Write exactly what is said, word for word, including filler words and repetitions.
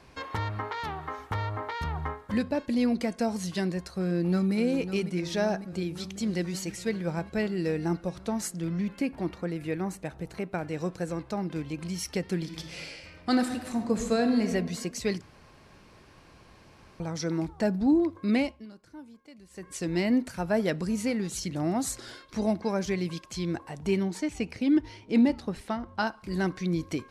Le pape Léon quatorze vient d'être nommé et déjà des victimes d'abus sexuels lui rappellent l'importance de lutter contre les violences perpétrées par des représentants de l'Église catholique. En Afrique francophone, les abus sexuels sont largement tabous, mais notre invité de cette semaine travaille à briser le silence pour encourager les victimes à dénoncer ces crimes et mettre fin à l'impunité.